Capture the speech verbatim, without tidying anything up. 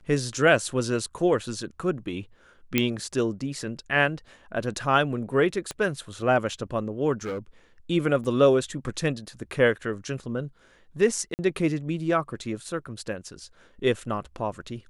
His dress was as coarse as it could be, being still decent, and, at a time when great expense was lavished upon the wardrobe, even of the lowest who pretended to the character of gentlemen, this indicated mediocrity of circumstances, if not poverty.